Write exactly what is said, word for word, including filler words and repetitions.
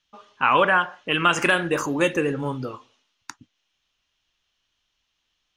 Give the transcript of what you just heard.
Ahora el más grande juguete del mundo.